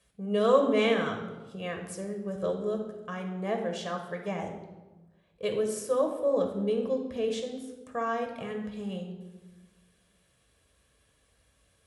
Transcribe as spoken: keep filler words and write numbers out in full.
"No, ma'am," he answered, with a look I never shall forget. It was so full of mingled patience, pride, and pain.